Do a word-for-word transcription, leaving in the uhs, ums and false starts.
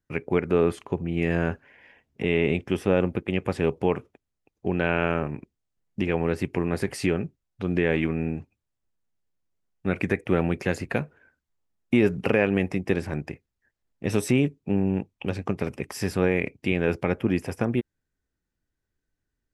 recuerdos, comida, eh, incluso dar un pequeño paseo por una, digámoslo así, por una sección donde hay un, una arquitectura muy clásica y es realmente interesante. Eso sí, mm, vas a encontrar exceso de tiendas para turistas también.